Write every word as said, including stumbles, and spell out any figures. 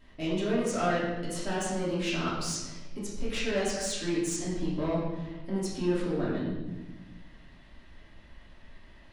I enjoy its art, its fascinating shops, its picturesque streets and people, and its beautiful women.